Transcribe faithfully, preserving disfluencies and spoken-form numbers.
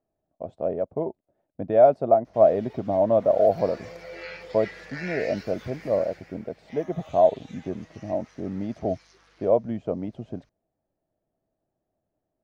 og streger på, men det er altså langt fra alle københavnere, der overholder det. For et stigende antal pendlere er begyndt at slække på kravet i den københavnske metro. Det oplyser metroselskabet.